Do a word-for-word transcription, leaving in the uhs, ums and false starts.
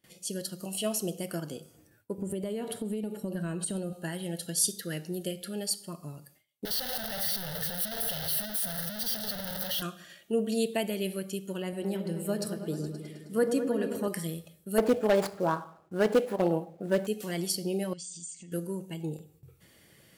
si votre confiance m'est accordée. Vous pouvez d'ailleurs trouver nos programmes sur nos pages et notre site web nidetourners point org. Mes chers compatriotes, le vingt-quatre vingt-cinq décembre prochain, n'oubliez pas d'aller voter pour l'avenir de votre pays. Votez pour le progrès, votez pour l'espoir, votez pour nous, votez pour la liste numéro six, le logo au palmier.